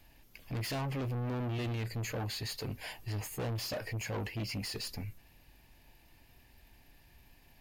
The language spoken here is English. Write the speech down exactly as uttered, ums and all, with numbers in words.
An example of a non-linear control system is a thermostat-controlled heating system.